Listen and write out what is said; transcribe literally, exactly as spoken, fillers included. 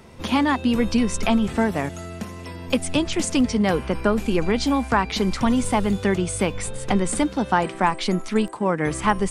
cannot be reduced any further. It's interesting to note that both the original fraction twenty-seven thirty-sixths and the simplified fraction three quarters have the